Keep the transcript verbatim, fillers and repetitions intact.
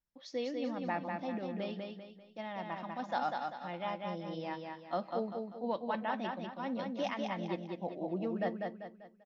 Chút xíu nhưng mà bà vẫn thấy đường đi, cho nên là bà không có sợ. Ngoài ra thì ở khu khu vực quanh đó thì cũng có những cái anh làm dịch dịch vụ du lịch,